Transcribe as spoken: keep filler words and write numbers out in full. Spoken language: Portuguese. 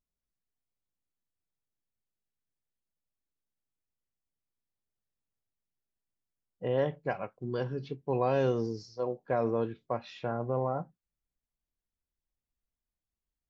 É, cara, começa tipo lá, é um casal de fachada lá.